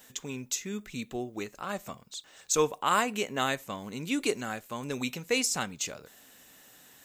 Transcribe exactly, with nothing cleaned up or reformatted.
between two people with iPhones. So if I get an iPhone and you get an iPhone, then we can FaceTime each other.